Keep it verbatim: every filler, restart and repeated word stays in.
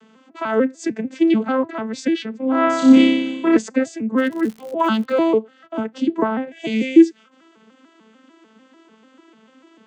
Alright, to continue our conversation from last week, we're discussing Gregory Polanco, uh, Keeper Hayes,